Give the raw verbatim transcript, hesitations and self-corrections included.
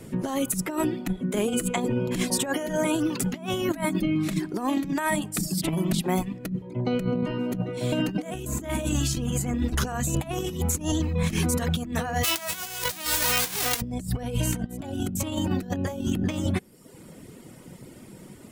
Lights gone, days end, struggling to pay rent. Long nights, strange men. They say she's in class eighteen, stuck in her in this way since eighteen, but lately